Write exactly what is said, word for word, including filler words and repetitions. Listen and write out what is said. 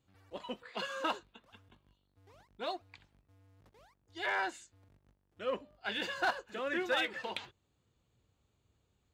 Oh. No. Yes. No. I just Johnny, take Michael.